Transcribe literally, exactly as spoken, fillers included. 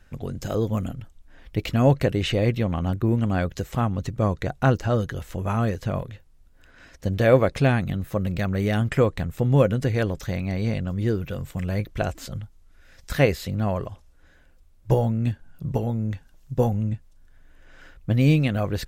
runt öronen. Det knakade i kedjorna när gungorna åkte fram och tillbaka allt högre för varje tag. Den dova klangen från den gamla järnklockan förmådde inte heller tränga igenom ljuden från lekplatsen. Tre signaler. Bong, bong, bong. Men ingen av det